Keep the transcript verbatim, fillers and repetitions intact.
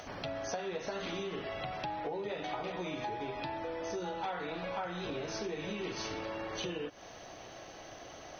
三月三十一日，国务院常务会议决定，自二零二一年四月一日起至